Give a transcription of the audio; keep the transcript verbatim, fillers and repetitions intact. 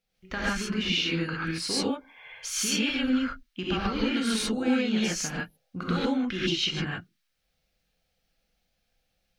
Так вытащили на крыльцо, сели в них и поплыли за сухое место, к дому Печкина.